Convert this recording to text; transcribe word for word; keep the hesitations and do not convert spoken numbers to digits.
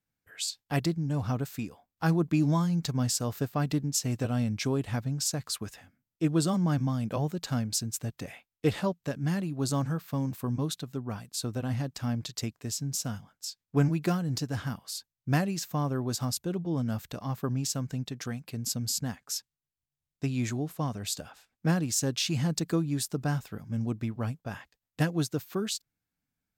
I didn't know how to feel. I would be lying to myself if I didn't say that I enjoyed having sex with him. It was on my mind all the time since that day. It helped that Maddie was on her phone for most of the ride so that I had time to take this in silence. When we got into the house, Maddie's father was hospitable enough to offer me something to drink and some snacks. The usual father stuff. Maddie said she had to go use the bathroom and would be right back. That was the first